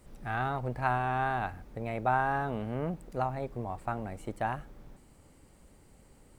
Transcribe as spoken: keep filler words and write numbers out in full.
อ้าวคุณทาเป็นไงบ้างเล่าให้คุณหมอฟังหน่อยสิจ๊ะ